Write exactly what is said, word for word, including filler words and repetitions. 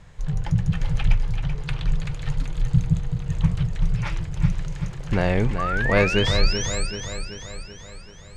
No, no. Where's this? Where's this? Where's this? Where's this? Where's this?